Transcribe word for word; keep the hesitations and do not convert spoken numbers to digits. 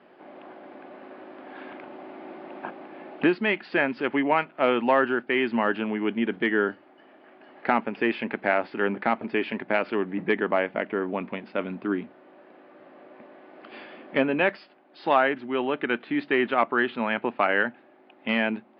This makes sense. If we want a larger phase margin, we would need a bigger compensation capacitor, and the compensation capacitor would be bigger by a factor of one point seven three. In the next slides, we'll look at a two-stage operational amplifier, and